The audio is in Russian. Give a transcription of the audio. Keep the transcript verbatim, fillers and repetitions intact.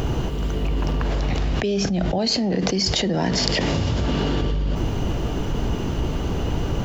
Песни осень две тысячи двадцать.